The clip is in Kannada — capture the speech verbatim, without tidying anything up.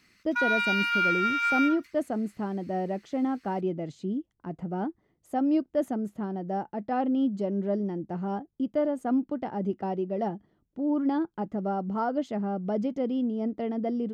ಗುಪ್ತಚರ ಸಂಸ್ಥೆಗಳು ಸಂಯುಕ್ತ ಸಂಸ್ಥಾನದ ರಕ್ಷಣಾ ಕಾರ್ಯದರ್ಶಿ ಅಥವಾ ಸಂಯುಕ್ತ ಸಂಸ್ಥಾನದ ಅಟಾರ್ನಿ ಜನರಲ್ ನಂತಹ ಇತರ ಸಂಪುಟ ಅಧಿಕಾರಿಗಳ ಪೂರ್ಣ ಅಥವಾ ಭಾಗಶಃ ಬಜೆಟರಿ ನಿಯಂತ್ರಣದಲ್ಲಿರುತ್ತವೆ.